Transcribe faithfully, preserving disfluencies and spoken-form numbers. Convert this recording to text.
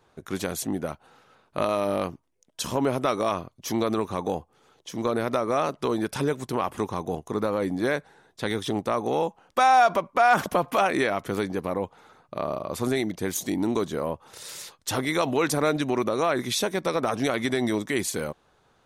그렇지 않습니다. 아, 처음에 하다가 중간으로 가고, 중간에 하다가 또 이제 탄력 붙으면 앞으로 가고, 그러다가 이제 자격증 따고, 빠빠빠빠빠, 예, 앞에서 이제 바로, 어, 선생님이 될 수도 있는 거죠. 자기가 뭘 잘하는지 모르다가 이렇게 시작했다가 나중에 알게 된 경우도 꽤 있어요.